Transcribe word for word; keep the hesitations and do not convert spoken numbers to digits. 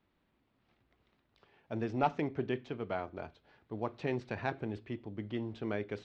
And there's nothing predictive about that. But what tends to happen is people begin to make a